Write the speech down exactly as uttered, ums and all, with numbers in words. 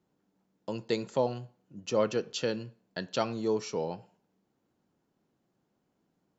Ng Teng Fong Georgette Chen and Zhang Youshuo